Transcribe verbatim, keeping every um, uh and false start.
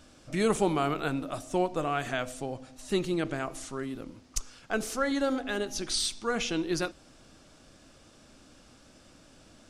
Beautiful moment and a thought that I have for thinking about freedom. And freedom and its expression is at